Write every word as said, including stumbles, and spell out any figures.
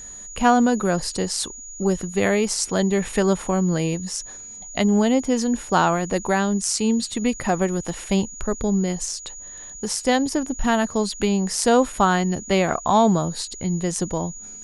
Calamagrostis, with very slender filiform leaves, and when it is in flower, the ground seems to be covered with a faint purple mist, the stems of the panicles being so fine that they are almost invisible.